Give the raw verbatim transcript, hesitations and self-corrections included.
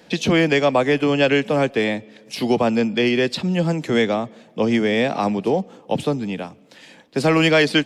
시초에 내가 마게도냐를 떠날 때에 주고받는 내 일에 참여한 교회가 너희 외에 아무도 없었느니라. 데살로니가에 있을